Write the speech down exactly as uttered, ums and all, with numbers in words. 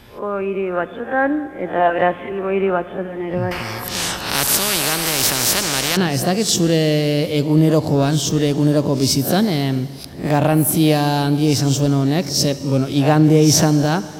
hiri batzutan, eta Brasilgo hiri batzutan ere bai. Atzo igandea izan zen, Mariana, ez dakit zure egunerokoan, zure eguneroko bizitzan, garrantzia handia izan zuen honek, ze, bueno, igandea izan da,